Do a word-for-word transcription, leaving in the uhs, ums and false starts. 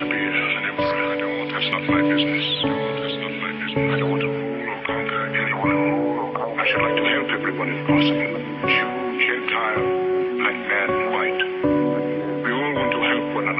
That's not my business. That's not my business. I don't want to rule or conquer anyone. I should like to help everyone if possible. Jew, Gentile, black man, white. We all want to help one another.